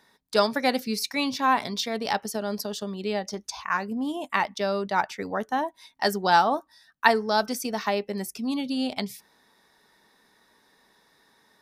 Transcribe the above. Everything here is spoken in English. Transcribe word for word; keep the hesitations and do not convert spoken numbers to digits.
Don't forget, if you screenshot and share the episode on social media, to tag me at joe dot treewortha as well. I love to see the hype in this community and